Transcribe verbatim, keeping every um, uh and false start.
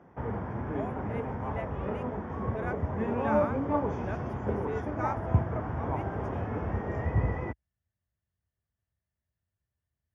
और एक electric truck ऊर्जा लक्ष्य विशेषता से प्रभावित